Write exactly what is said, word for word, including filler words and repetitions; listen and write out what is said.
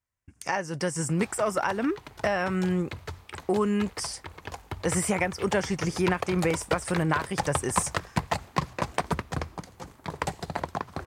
Also das ist ein Mix aus allem. Ähm, und das ist ja ganz unterschiedlich, je nachdem, was für eine Nachricht das ist.